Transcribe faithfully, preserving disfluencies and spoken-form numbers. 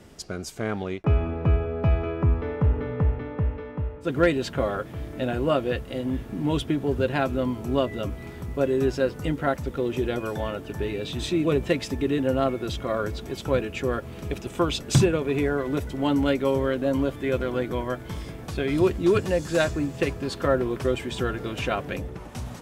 Benz family. It's the greatest car, and I love it, and most people that have them love them, but it is as impractical as you'd ever want it to be. As you see what it takes to get in and out of this car, it's, it's quite a chore. You have to first sit over here, or lift one leg over, then lift the other leg over. So you, you wouldn't exactly take this car to a grocery store to go shopping.